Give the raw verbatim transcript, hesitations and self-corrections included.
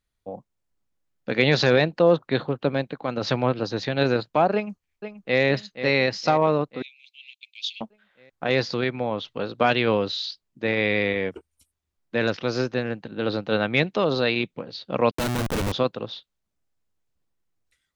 pequeños eventos que justamente cuando hacemos las sesiones de sparring, este sábado tuvimos, ahí estuvimos pues varios de, de las clases de, de los entrenamientos, ahí pues rotando entre nosotros.